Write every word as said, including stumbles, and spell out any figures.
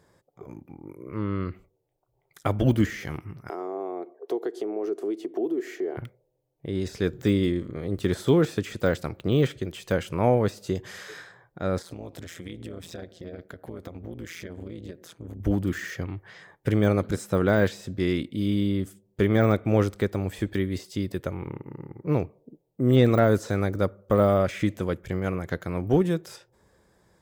о будущем. А, то, каким может выйти будущее. Если ты интересуешься, читаешь там книжки, читаешь новости, смотришь видео всякие, какое там будущее выйдет в будущем, примерно представляешь себе, и примерно может к этому все привести. Ты там, ну, мне нравится иногда просчитывать примерно, как оно будет,